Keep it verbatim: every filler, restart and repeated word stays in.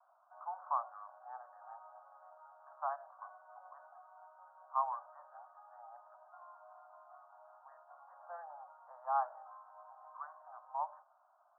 co-founder of Anadym Institute, decided for me to witness how our vision is being implemented. With deep learning A I and the integration of multiple